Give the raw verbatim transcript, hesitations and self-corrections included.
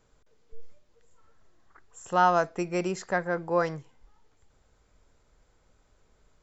слава ты горишь как огонь